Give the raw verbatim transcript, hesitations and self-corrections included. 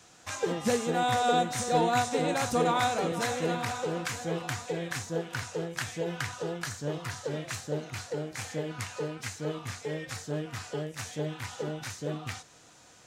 زينب يا أمينة العرب زينب